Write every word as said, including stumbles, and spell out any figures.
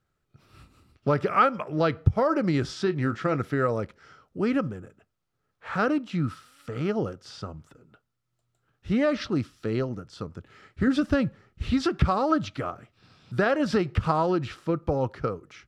Like, I'm like, part of me is sitting here trying to figure out, like, wait a minute. How did you fail at something? He actually failed at something. Here's the thing. He's a college guy. That is a college football coach.